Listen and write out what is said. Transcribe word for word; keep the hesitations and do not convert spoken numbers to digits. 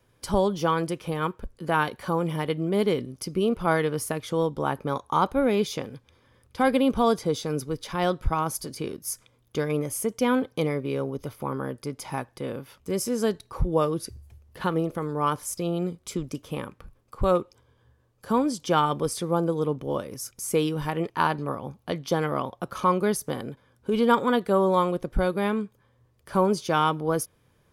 told John DeCamp that Cohn had admitted to being part of a sexual blackmail operation targeting politicians with child prostitutes during a sit-down interview with the former detective. This is a quote coming from Rothstein to DeCamp. Quote, Cohn's job was to run the little boys. Say you had an admiral, a general, a congressman who did not want to go along with the program. Cohn's job was